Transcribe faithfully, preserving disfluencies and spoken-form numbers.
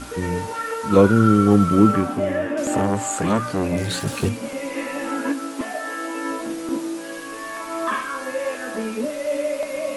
Logo um hambúrguer com salsa, não sei o quê.